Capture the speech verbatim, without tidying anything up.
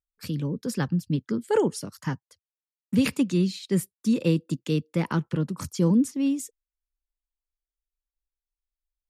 Kilo das Lebensmittel verursacht hat. Wichtig ist, dass die Etikette auch die Produktionsweise